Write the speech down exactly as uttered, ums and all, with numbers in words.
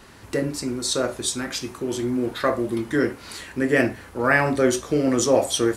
denting the surface and actually causing more trouble than good. And again, round those corners off. So if